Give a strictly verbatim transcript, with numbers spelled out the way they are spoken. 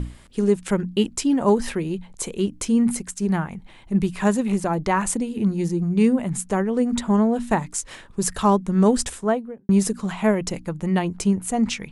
He lived from eighteen oh three to eighteen sixty-nine, and because of his audacity in using new and startling tonal effects, was called the most flagrant musical heretic of the nineteenth century.